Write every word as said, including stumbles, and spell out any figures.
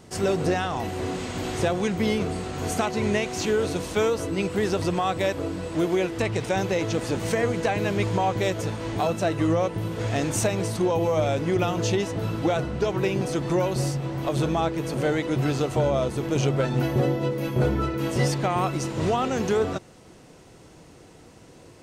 Slow down. There will be, starting next year, the first increase of the market. We will take advantage of the very dynamic market outside Europe, and thanks to our uh, new launches, we are doubling the growth of the market. It's a very good result for uh, the Peugeot brand. This car is one hundred